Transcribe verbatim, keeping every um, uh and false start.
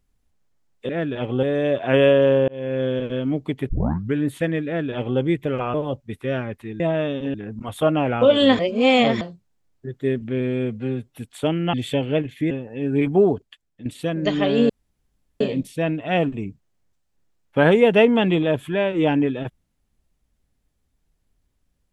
الأغلب آه، ممكن تتباع بالإنسان الآلي. أغلبية العربيات بتاعة المصانع كل العربية حاجة. بت- ب- بتتصنع، اللي شغال فيها ريبوت، ده إنسان حقيقي. إنسان آلي. فهي دايما الأفلام، يعني